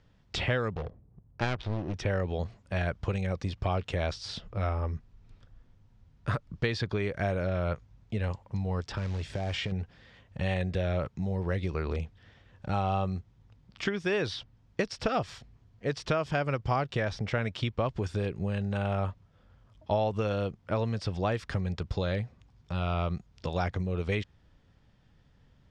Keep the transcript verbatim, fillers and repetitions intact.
terrible, absolutely terrible at putting out these podcasts. Um, basically at a, you know, a more timely fashion and uh, more regularly. Um, truth is, it's tough. It's tough having a podcast and trying to keep up with it when uh, all the elements of life come into play. Um, the lack of motivation.